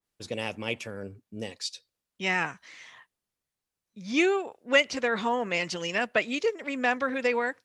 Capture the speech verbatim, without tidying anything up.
was going to have my turn next. Yeah. You went to their home, Angelina, but you didn't remember who they were?